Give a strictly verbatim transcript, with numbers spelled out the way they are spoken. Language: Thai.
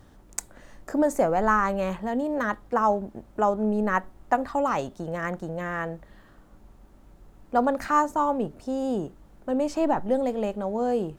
คือมันเสียเวลาไงแล้วนี่นัดเราเรามีนัดตั้งเท่าไหร่กี่งานกี่งานแล้วมันค่าซ่อมอีกพี่มันไม่ใช่แบบเรื่องเล็กๆนะเว้ย